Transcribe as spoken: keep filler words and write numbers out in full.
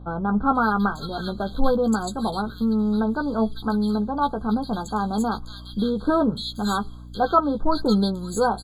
นำเข้ามาใหม่เนี่ยมันจะช่วยได้ไหมก็บอกว่ามันก็มีมันมันก็น่าจะทำให้สถานการณ์นั้นน่ะดีขึ้นนะคะแล้วก็มีพูดสิ่งหนึ่งด้วย